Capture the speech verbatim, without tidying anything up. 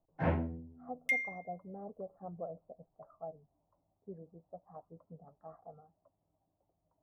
حتی بعد از مرگت هم باعث افتخاری. پیروزیت رو تبریک میگم قهرمان.